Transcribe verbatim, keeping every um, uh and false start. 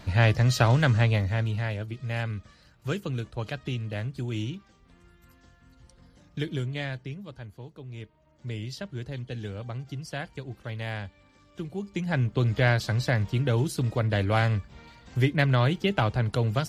hai tháng sáu năm hai nghìn không trăm hai mươi hai ở Việt Nam với phần lược thuộc các tin đáng chú ý. Lực lượng Nga tiến vào thành phố công nghiệp. Mỹ sắp gửi thêm tên lửa bắn chính xác cho Ukraine. Trung Quốc tiến hành tuần tra sẵn sàng chiến đấu xung quanh Đài Loan. Việt Nam nói chế tạo thành công vaccine